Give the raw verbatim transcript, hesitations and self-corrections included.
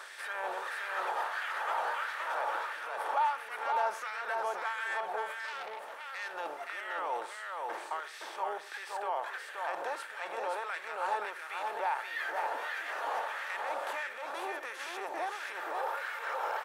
And the girls are so pissed off. At this point, you know, they're like a hundred feet back. And they can't believe this shit.